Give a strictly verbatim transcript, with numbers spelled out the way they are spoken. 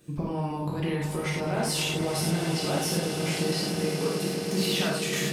По-моему, говорили в прошлый раз, что основная мотивация, потому что если ты, вот, ты сейчас чуть-чуть